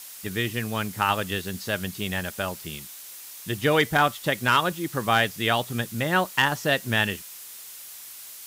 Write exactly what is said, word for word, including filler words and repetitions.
Division One colleges, and seventeen N F L teams. The Joey Pouch technology provides the ultimate mail asset management.